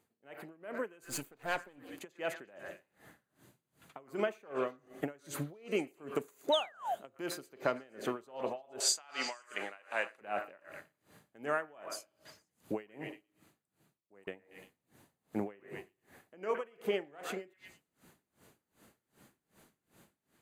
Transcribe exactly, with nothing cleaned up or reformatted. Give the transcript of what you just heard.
And I can remember this as if it happened just yesterday. I was in my showroom, and I was just waiting for the flood of business to come in as a result of all this savvy marketing I, I had put out there. And there I was, waiting, waiting, and waiting. And nobody came rushing into